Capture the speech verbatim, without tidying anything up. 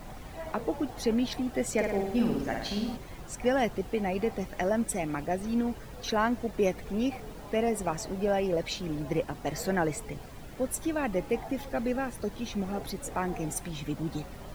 A pokud přemýšlíte, s jakou knihou začít, skvělé tipy najdete v L M C magazínu článku pět knih, které z vás udělají lepší lídry a personalisty. Poctivá detektivka by vás totiž mohla před spánkem spíš vybudit.